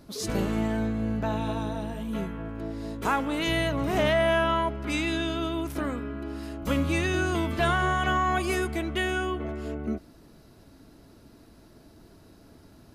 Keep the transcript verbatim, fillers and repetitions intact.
will stand by you. I will help you through when you've done all you can do.